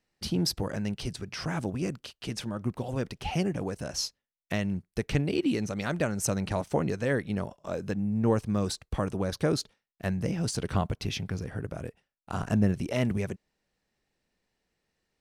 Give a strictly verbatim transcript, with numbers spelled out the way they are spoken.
team sport, and then kids would travel. We had kids from our group go all the way up to Canada with us. And the Canadians, I mean, I'm down in Southern California. They're, you know, uh, the northmost part of the West Coast, and they hosted a competition because they heard about it. Uh, and then at the end, we have a